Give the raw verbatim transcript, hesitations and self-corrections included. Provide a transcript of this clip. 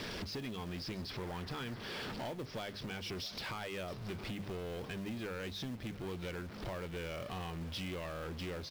sitting on these things for a long time, all the Flag Smashers tie up the people, and these are, I assume, people that are part of the um, G R, G R